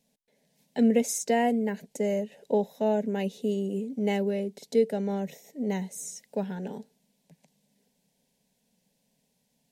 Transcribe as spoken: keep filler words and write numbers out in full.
Ymryste natur ochr mae hi newid dy gymorth nes gwahanol.